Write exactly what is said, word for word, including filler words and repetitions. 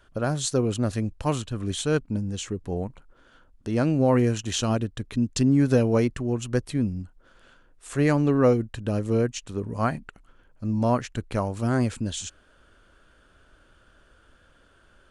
But as there was nothing positively certain in this report, the young warriors decided to continue their way towards Bethune, free on the road to diverge to the right and march to Calvin if necessary.